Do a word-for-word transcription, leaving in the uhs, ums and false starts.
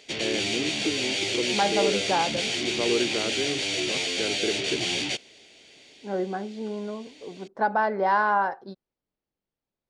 é muito, muito promissora. Mais valorizada. E valorizada, nossa, quero ser muito feliz. Eu imagino. Trabalhar e